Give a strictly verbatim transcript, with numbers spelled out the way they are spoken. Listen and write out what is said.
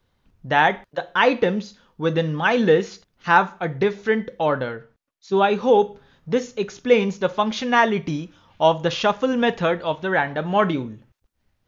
that the items within my list have a different order. So I hope this explains the functionality of the shuffle method of the random module.